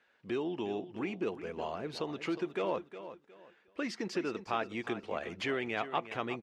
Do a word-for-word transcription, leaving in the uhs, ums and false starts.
build or rebuild their lives on the truth of God. Please consider the part you can play during our upcoming